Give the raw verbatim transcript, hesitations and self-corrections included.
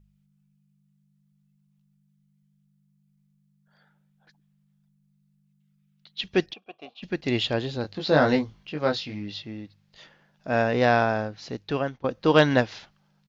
Tu peux, tu peux, té- tu peux télécharger ça, tout ça en ligne. Tu vas sur, sur, euh, il y a, c'est Torrent, point- Torrent neuf.